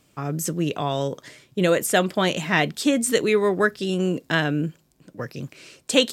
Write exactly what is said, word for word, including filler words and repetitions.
jobs. We all, you know, at some point had kids that we were working, um, working, taking